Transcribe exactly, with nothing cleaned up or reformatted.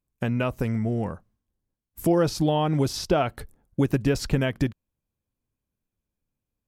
and nothing more. Forest Lawn was stuck with a disconnected